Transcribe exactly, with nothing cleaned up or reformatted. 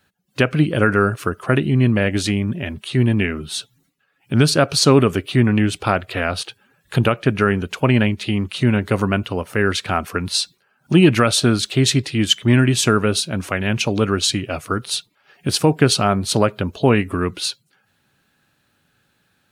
deputy editor for Credit Union Magazine and C U N A News. In this episode of the C U N A News podcast, conducted during the twenty nineteen C U N A Governmental Affairs Conference, Lee addresses K C T's community service and financial literacy efforts, its focus on select employee groups,